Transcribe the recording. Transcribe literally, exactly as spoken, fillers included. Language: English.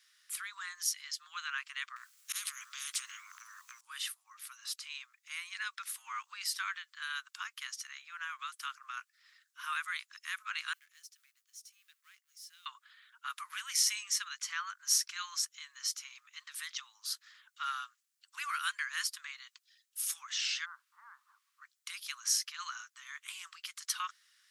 Three wins is more than I could ever, ever imagine or, or wish for for this team. And, you know, before we started uh, the podcast today, you and I were both talking about how every, everybody underestimated this team, and rightly so. Uh, but really seeing some of the talent and the skills in this team, individuals, um, we were underestimated for sure. Ridiculous skill out there, and we get to talk